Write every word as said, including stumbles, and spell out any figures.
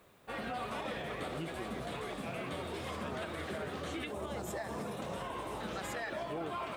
Tá sério? Tá sério?